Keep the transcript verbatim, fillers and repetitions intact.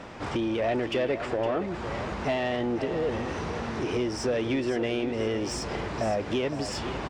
the energetic form, and uh, his uh, username is uh, Gibbs